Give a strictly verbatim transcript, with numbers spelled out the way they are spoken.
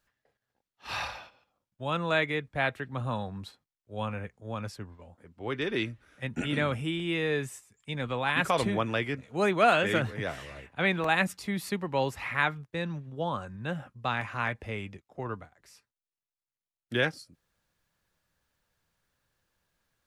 One-legged Patrick Mahomes won a, won a Super Bowl. Hey, boy, did he. And, you know, he is, you know, the last You called two, him one-legged? Well, he was. Big, yeah, right. I mean, the last two Super Bowls have been won by high-paid quarterbacks. Yes.